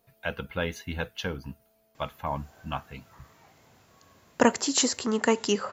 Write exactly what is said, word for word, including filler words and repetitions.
at the place he had chosen, but found nothing. Практически никаких.